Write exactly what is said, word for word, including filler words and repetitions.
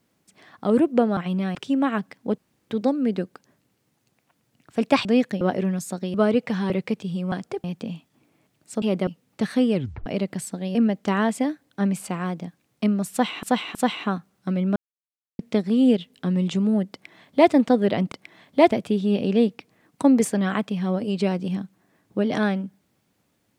أو ربما عناية معك وتضمدك. فلتحت ضيقي دوائرنا الصغيرة باركها بركته وتبنيته. صديقي تخيل دوائرك الصغيرة، إما التعاسة أم السعادة، إما الصحة صحة صحة أم المرض، التغيير أم الجمود. لا تنتظر أنت، لا تأتي هي إليك، قم بصناعتها وإيجادها. والآن